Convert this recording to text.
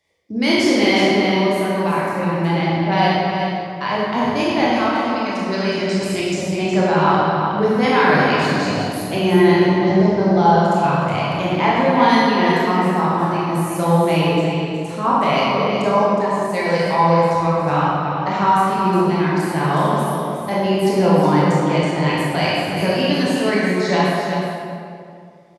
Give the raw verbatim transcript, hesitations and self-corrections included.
mention it, and then we'll circle back to it in a minute, but I I think that housekeeping is really interesting to think about within our relationships and within the love topic, and everyone, you know, talks about wanting this soulmate topic, but we don't necessarily always talk about the housekeeping within ourselves that needs to go on to get to the next place, and so even the story you just